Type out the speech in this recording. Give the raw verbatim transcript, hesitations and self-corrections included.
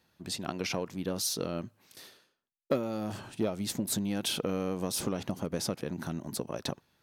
ein bisschen angeschaut, wie das, äh, äh, ja, wie es funktioniert, äh, was vielleicht noch verbessert werden kann und so weiter.